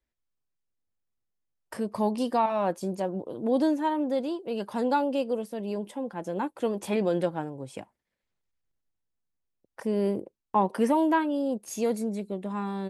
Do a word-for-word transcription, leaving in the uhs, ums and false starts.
그 거기가 진짜 모- 모든 사람들이 이게 관광객으로서 리옹 처음 가잖아? 그러면 제일 먼저 가는 곳이야. 그, 어, 그 성당이 지어진 지 그래도 한